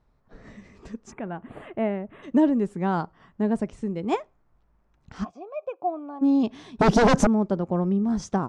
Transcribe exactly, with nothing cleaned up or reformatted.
どっちかな、えー、なるんですが、長崎住んでね初めてこんなに雪が積もったところ見ました。